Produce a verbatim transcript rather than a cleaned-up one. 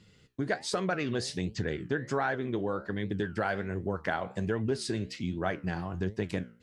we've got somebody listening today. They're driving to work, or maybe they're driving to work out, and they're listening to you right now, and they're thinking,